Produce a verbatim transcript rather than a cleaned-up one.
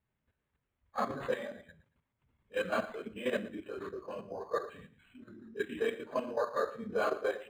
I'm a fan. And that's, again, because of the Clone War cartoons. If you take the Clone War cartoons out of X